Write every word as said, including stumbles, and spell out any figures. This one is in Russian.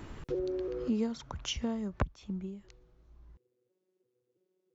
я скучаю по тебе